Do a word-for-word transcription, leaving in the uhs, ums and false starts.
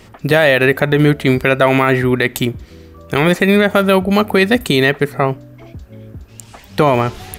Já era, cadê meu time pra dar uma ajuda aqui? Vamos ver se ele vai fazer alguma coisa aqui, né, pessoal? Toma,